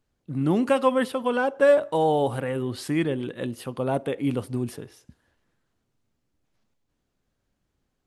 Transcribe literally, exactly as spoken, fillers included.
¿Nunca comer chocolate o reducir el, el chocolate y los dulces?